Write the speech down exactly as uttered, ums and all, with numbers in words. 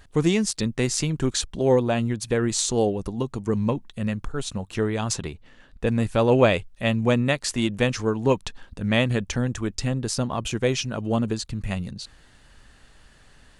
For the instant, they seemed to explore Lanyard's very soul with a look of remote and impersonal curiosity. Then they fell away, and when next the adventurer looked, the man had turned to attend to some observation of one of his companions.